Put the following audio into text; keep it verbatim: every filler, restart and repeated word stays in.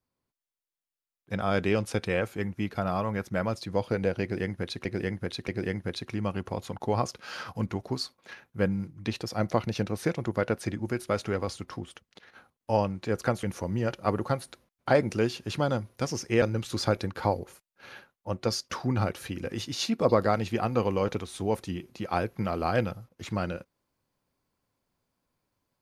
In A R D und Z D F irgendwie, keine Ahnung, jetzt mehrmals die Woche in der Regel irgendwelche, irgendwelche, irgendwelche Klimareports und Co. hast und Dokus. Wenn dich das einfach nicht interessiert und du weiter C D U willst, weißt du ja, was du tust. Und jetzt kannst du informiert, aber du kannst eigentlich, ich meine, das ist eher, nimmst du es halt in Kauf. Und das tun halt viele. Ich, ich schiebe aber gar nicht wie andere Leute das so auf die, die Alten alleine. Ich meine,